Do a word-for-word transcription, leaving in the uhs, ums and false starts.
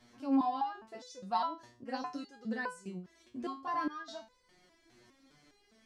que é o maior festival gratuito do Brasil. Então o Paraná já